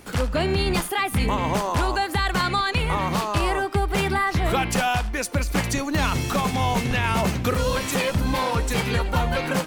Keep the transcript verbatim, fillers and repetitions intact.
Кругом меня сразит, ага. Кругом взорвомомит, ага. И руку предложит, хотя без перспектив нет. Come on now. Крутит, мутит, любовь вокруг